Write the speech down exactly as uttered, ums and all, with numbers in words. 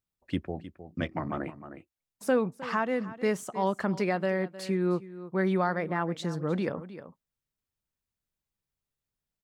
people people make more money. So how did this all come together to where you are right now, which is Rodeo?